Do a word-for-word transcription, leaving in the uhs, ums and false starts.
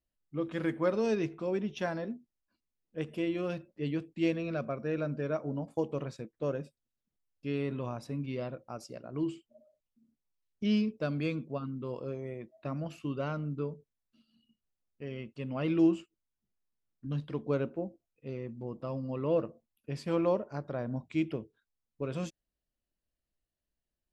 Lo que recuerdo de Discovery Channel es que ellos, ellos tienen en la parte delantera unos fotorreceptores que los hacen guiar hacia la luz. Y también cuando eh, estamos sudando, eh, que no hay luz, nuestro cuerpo eh, bota un olor. Ese olor atrae mosquitos. Por eso